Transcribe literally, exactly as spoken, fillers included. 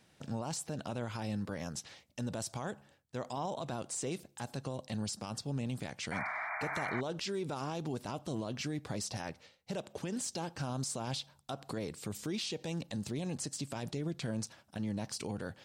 less than other high-end brands. And the best part? They're all about safe, ethical, and responsible manufacturing. Get that luxury vibe without the luxury price tag. Hit up quince.com slash upgrade for free shipping and three sixty-five day returns on your next order.